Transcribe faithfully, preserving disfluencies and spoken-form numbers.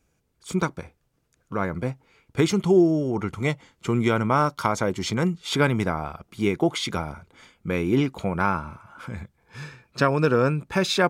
순탁배, 라이언배, 베이션토를 통해 존귀한 음악 가사해 주시는 시간입니다. 비의 곡 시간, 매일 코나. 자, 오늘은 패샤